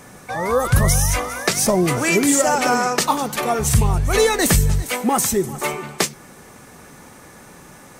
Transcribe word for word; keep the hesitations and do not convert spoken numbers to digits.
Ruckus sound. Will you write down article smart? Will you hear this? Massive.